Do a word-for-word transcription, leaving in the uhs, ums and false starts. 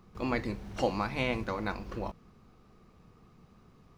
ก็หมายถึงผมมาแห้งแต่ว่าหนังหัว